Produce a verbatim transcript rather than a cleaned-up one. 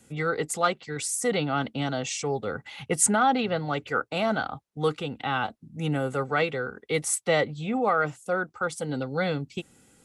You're, it's like you're sitting on Anna's shoulder. It's not even like you're Anna looking at, you know, the writer. It's that you are a third person in the room